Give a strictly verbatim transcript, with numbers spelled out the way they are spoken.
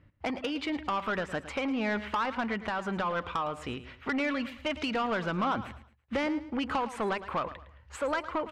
An agent offered us a ten-year, five hundred thousand dollars policy for nearly fifty dollars a month. Then we called SelectQuote. SelectQuote